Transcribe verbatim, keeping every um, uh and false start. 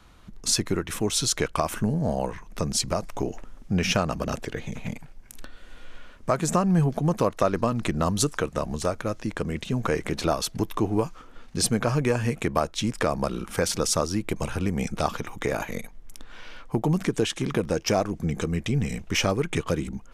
Security forces के काफिलों और तंजीबात को निशाना बनाते रहे हैं। पाकिस्तान में हुकूमत और तालिबान की नामजद करदा मुज़ाकराती कमेटियों का एक इजलास बुध को हुआ, जिसमें कहा गया है कि बातचीत का अमल फैसला साजी के मरहले में दाखिल हो गया है। हुकूमत की तश्कील करदा चार रुकनी कमेटी ने पेशावर के करीब